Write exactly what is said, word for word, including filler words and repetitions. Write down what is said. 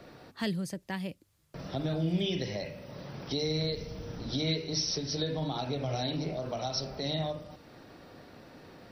हल हो सकता है। हमें उम्मीद है कि ये इस सिलसिले को हम आगे बढ़ाएंगे और बढ़ा सकते हैं और